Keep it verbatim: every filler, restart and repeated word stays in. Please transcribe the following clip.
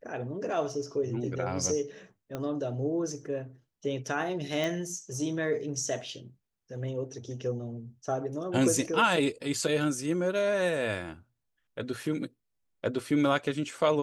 Cara, eu não gravo essas coisas, Não entendeu? Eu não grava. sei é o nome da música. Tem Time, Hans Zimmer, Inception. Também outra aqui que eu não, sabe? Não é uma Hans coisa Zim- que eu. Ah, e- isso aí, Hans Zimmer é, é do filme, é do filme lá que a gente falou